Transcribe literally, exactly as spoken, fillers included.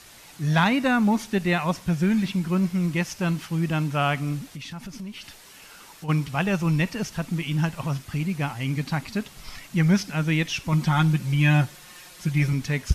Leider musste der aus persönlichen Gründen gestern früh dann sagen, ich schaffe es nicht. Und weil er so nett ist, hatten wir ihn halt auch als Prediger eingetaktet. Ihr müsst also jetzt spontan mit mir zu diesem Text